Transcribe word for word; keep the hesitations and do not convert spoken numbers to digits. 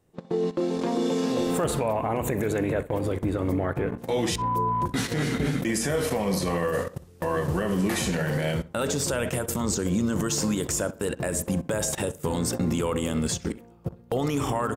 First of all, I don't think there's any headphones like these on the market. Oh, sh**. These headphones are are revolutionary, man. Electrostatic headphones are universally accepted as the best headphones in the audio industry. Only hardcore